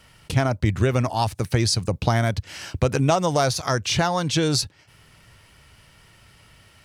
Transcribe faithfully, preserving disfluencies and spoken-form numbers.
cannot be driven off the face of the planet, but that nonetheless are challenges